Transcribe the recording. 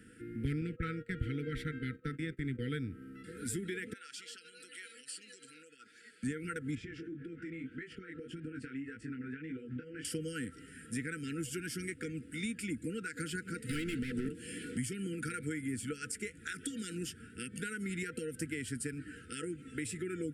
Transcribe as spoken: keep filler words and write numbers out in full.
বন্যপ্রাণকে ভালোবাসার বার্তা দিয়ে তিনি বলেন, জু ডিরেক্টর আশিস সামন্তকে অসংখ্য ধন্যবাদ, যেরকম একটা বিশেষ উদ্যোগ তিনি বেশ কয়েক বছর ধরে চালিয়ে যাচ্ছেন। আমরা জানি লকডাউনের সময় যেখানে মানুষজনের সঙ্গে কমপ্লিটলি কোনো দেখা সাক্ষাৎ হয়নি, বাবু ভীষণ মন খারাপ হয়ে গিয়েছিল। আজকে এত মানুষ, আপনারা মিডিয়ার তরফ থেকে এসেছেন, আরো বেশি করে লোক